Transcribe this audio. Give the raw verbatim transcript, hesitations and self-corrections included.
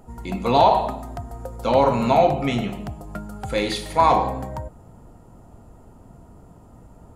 envelope, doorknob menu, face flower.